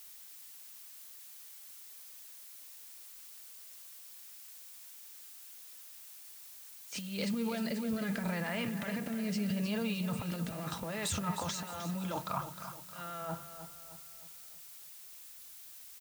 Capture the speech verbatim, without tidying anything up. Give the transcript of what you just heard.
Sí, es muy, buen, es muy buena carrera, ¿eh? Mi pareja también es ingeniero y no falta el trabajo, ¿eh? Es una cosa muy loca.